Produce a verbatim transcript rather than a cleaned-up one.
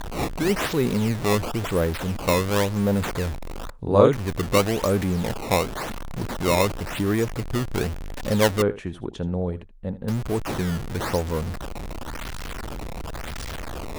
Fiercely any voice was raised in favour of a minister, loaded with the double odium of hope, which drives the fury of the people, and of virtues which annoyed and importuned the sovereign.